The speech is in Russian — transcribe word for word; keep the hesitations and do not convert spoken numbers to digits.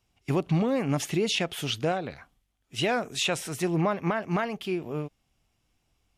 И вот мы на встрече обсуждали. Я сейчас сделаю мал- мал- маленький